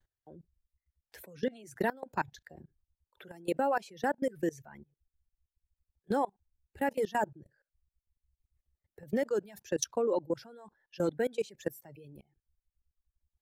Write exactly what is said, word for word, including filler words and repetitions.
Tworzyli zgraną paczkę, która nie bała się żadnych wyzwań. No, prawie żadnych. Pewnego dnia w przedszkolu ogłoszono, że odbędzie się przedstawienie.